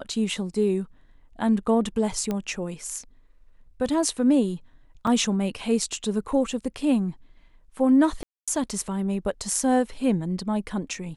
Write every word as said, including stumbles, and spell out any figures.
what you shall do, and God bless your choice. But as for me, I shall make haste to the court of the king, for nothing will satisfy me but to serve him and my country.